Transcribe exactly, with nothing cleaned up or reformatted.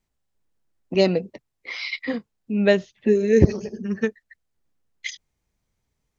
جامد. بس